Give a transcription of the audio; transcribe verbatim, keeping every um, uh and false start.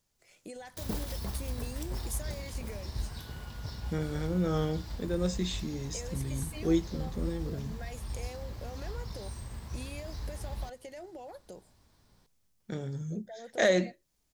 E lá todo mundo é pequenininho e só ele é gigante. Ah, não. Ainda não assisti esse eu também. Oito, não tô lembrando. Mas é o, é o mesmo ator. E o pessoal fala que ele é um bom ator. Uhum. Então eu tô é,